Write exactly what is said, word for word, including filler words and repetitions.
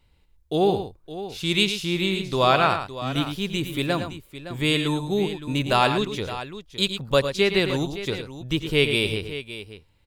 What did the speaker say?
ओह् श्री श्री द्वारा लिखी दी फिल्म वेलुगु नीदालु च इक बच्चे दे रूप च दिक्खे गे हे।